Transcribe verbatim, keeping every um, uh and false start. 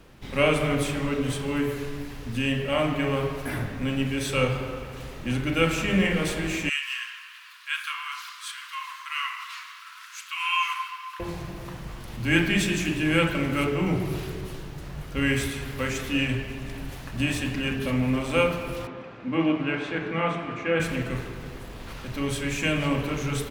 празднуют сегодня свой День Ангела на небесах. Из годовщины освящения этого святого храма, что в две тысячи девятом году, то есть почти десять лет тому назад, было для всех нас, участников этого священного торжества,